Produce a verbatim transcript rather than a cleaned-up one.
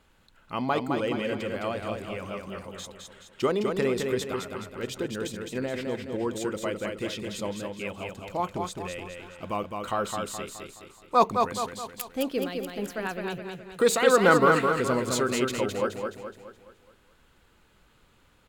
I'm Mike Goulet, manager of Allied Health and Yale Health, and your host. Joining me today is Chris Donovan, registered nurse and international board-certified lactation consultant at Yale Health, to talk to us today about car seat safety. Welcome, Chris. Thank you, Mike. Thanks for having me. Chris, I remember, because I'm of a certain age cohort,